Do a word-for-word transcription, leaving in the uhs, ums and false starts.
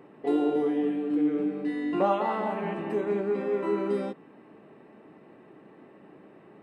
올 듯 말 듯